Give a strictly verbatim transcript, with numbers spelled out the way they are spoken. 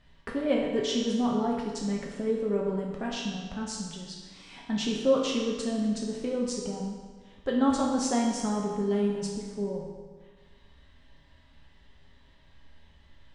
Clear that she was not likely to make a favourable impression on passengers, and she thought she would turn into the fields again, but not on the same side of the lane as before.